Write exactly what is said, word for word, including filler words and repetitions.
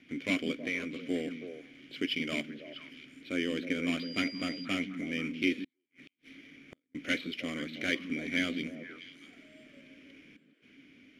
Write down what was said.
and throttle it down before switching it off. So you always get a nice thunk, thunk, thunk, and then hit. Compressors trying to escape from the housing.